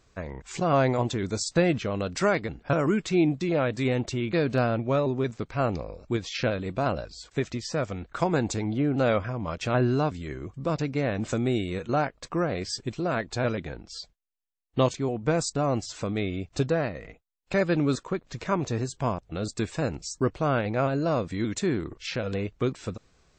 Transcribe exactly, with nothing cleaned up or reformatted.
Flying onto the stage on a dragon, her routine didn't go down well with the panel, with Shirley Ballas, fifty-seven, commenting, "You know how much I love you, but again for me it lacked grace, it lacked elegance. Not your best dance for me today." Kevin was quick to come to his partner's defense, replying, "I love you too, Shirley, but for the